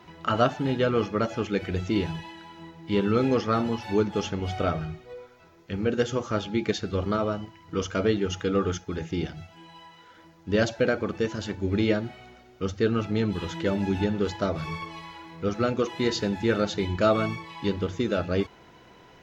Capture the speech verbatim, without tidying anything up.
A Dafne ya los brazos le crecían, y en luengos ramos vueltos se mostraban. En verdes hojas vi que se tornaban los cabellos que el oro escurecían. De áspera corteza se cubrían los tiernos miembros que aún bullendo estaban. Los blancos pies en tierra se hincaban y en torcidas raíces